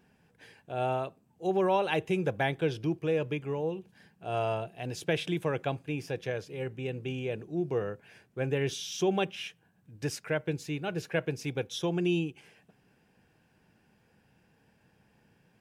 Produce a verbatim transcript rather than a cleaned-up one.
Uh, overall, I think the bankers do play a big role, uh, and especially for a company such as Airbnb and Uber, when there is so much discrepancy, not discrepancy, but so many